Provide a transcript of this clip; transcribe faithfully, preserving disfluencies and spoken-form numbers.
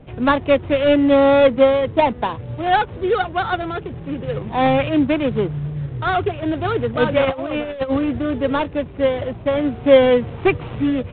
Market in uh, the Tampa. Where else do you? What other markets do you do? Uh, in villages. Oh, okay, in the villages. Wow, okay, we we do the market uh, since uh, sixty